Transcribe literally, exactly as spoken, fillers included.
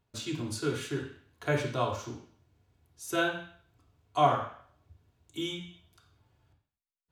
系统测试开始倒数，三、二、一。